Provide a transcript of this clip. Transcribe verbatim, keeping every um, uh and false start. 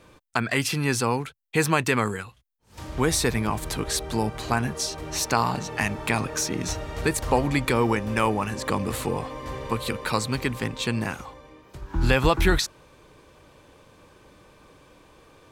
I'm eighteen years old. Here's my demo reel. We're setting off to explore planets, stars, and galaxies. Let's boldly go where no one has gone before. Book your cosmic adventure now. Level up your...